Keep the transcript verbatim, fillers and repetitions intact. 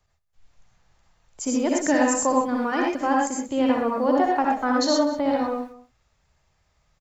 Телец гороскоп на май двадцать первого года от Анжела Перро.